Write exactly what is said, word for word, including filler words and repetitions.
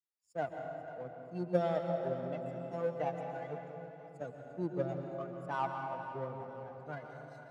So for Cuba, or Mexico, that's right. So Cuba on top of Florida, that's right.